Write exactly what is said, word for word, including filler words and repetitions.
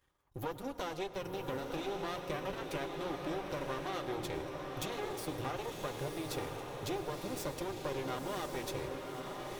વધુ તાજેતરની ગણતરીઓમાં કેમેરા ટ્રેપનો ઉપયોગ કરવામાં આવ્યો છે, જે એક સુધારેલ પદ્ધતિ છે જે વધુ સચોટ પરિણામો આપે છે.